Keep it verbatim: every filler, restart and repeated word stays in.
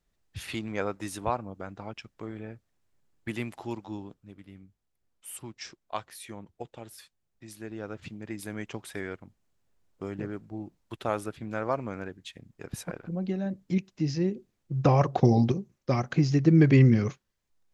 film ya da dizi var mı? Ben daha çok böyle bilim kurgu, ne bileyim, suç, aksiyon, o tarz dizileri ya da filmleri izlemeyi çok seviyorum. Böyle bir bu bu tarzda filmler var mı önerebileceğin ya vesaire? Aklıma gelen ilk dizi Dark oldu. Dark'ı izledim mi bilmiyorum.